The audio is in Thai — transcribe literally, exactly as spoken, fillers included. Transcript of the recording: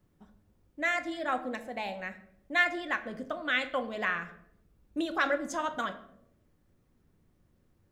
หน้าที่เราคือนักแสดงนะหน้าที่หลักเลยคือต้องไม้ตรงเวลามีความรับผิดชอบหน่อย